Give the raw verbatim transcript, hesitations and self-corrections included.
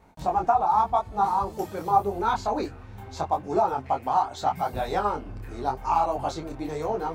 Samantala, apat na ang kumpirmadong nasawi sa pag-ulan at pagbaha sa Cagayan. Ilang araw kasing ibinayo ng